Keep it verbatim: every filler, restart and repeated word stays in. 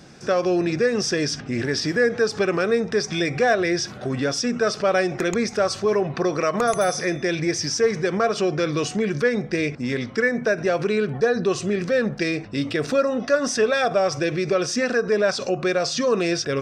estadounidenses y residentes permanentes legales cuyas citas para entrevistas fueron programadas entre el dieciséis de marzo del dos mil veinte y el treinta de abril del dos mil veinte y que fueron canceladas debido al cierre de las operaciones de los